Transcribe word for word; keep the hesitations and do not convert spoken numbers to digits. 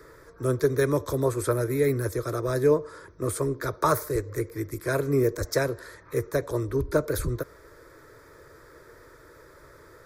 No entendemos cómo Susana Díaz e Ignacio Caraballo no son capaces de criticar ni de tachar esta conducta presunta.